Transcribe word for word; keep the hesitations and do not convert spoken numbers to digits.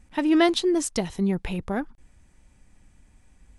Have you mentioned this death in your paper?